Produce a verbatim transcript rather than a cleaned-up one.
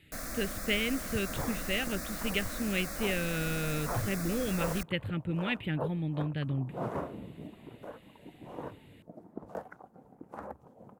Spence, Truffert, tous ces garçons ont été euh, très bons, Omari peut-être un peu moins, et puis un grand Mandanda dans le but.